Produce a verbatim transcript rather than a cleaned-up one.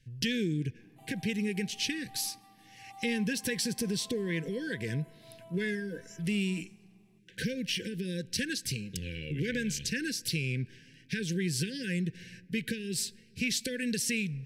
dude competing against chicks. And this takes us to the story in Oregon where the coach of a tennis team, oh, women's yeah. tennis team, has resigned because he's starting to see